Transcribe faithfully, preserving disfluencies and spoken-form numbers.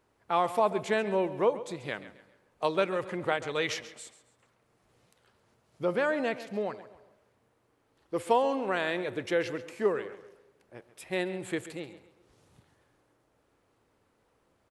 our Father General wrote to him a letter of congratulations. The very next morning, the phone rang at the Jesuit Curia at ten fifteen.